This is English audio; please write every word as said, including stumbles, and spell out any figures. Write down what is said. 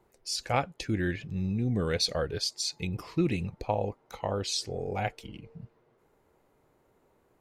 Scott tutored numerous artists, including Paul Karslake.